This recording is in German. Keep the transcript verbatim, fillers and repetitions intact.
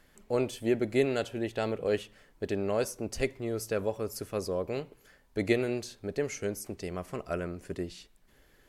Und wir beginnen natürlich damit, euch mit den neuesten Tech-News der Woche zu versorgen, beginnend mit dem schönsten Thema von allem für dich.